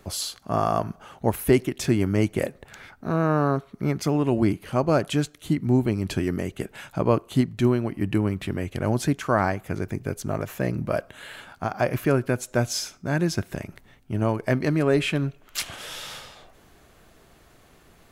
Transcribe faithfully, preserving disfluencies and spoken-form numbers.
um, or fake it till you make it. Uh, it's a little weak. How about just keep moving until you make it? How about keep doing what you're doing to make it? I won't say try, because I think that's not a thing, but I, I feel like that's that's that is a thing. You know, em- emulation.